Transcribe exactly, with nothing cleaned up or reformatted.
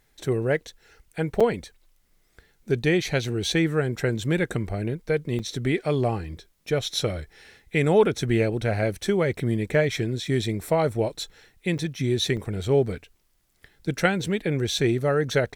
to erect and point. The dish has a receiver and transmitter component that needs to be aligned, just so, in order to be able to have two-way communications using five watts into geosynchronous orbit. The transmit and receive are exactly